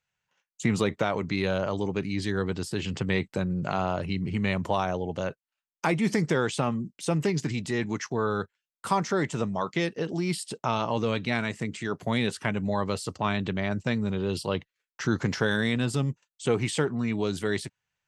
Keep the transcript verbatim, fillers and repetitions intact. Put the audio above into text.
seems like that would be a, a little bit easier of a decision to make than uh, he he may imply a little bit. I do think there are some some things that he did which were contrary to the market, at least. Uh, although, again, I think to your point, it's kind of more of a supply and demand thing than it is like true contrarianism. So he certainly was very